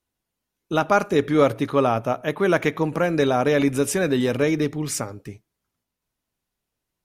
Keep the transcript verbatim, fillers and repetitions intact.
La parte più articolata è quella che comprende la realizzazione degli array dei pulsanti.